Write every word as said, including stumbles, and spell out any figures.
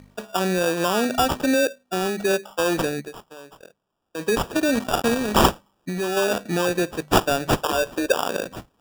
on your line estimate and your closing disclosure. So this could increase your mortgage expense by a few dollars.